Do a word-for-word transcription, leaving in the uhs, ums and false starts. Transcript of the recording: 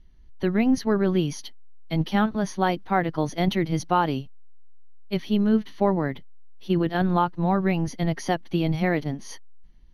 The rings were released, and countless light particles entered his body. If he moved forward, he would unlock more rings and accept the inheritance.